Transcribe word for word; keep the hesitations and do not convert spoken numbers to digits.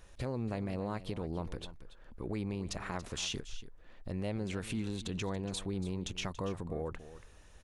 Tell them they may like it or lump it, but we mean to have the ship, and them as refuses to join us we mean to chuck overboard.